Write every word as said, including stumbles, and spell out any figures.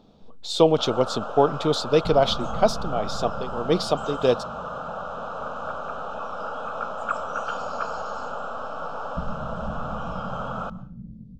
so much of what's important to us, so they could actually customize something or make something that's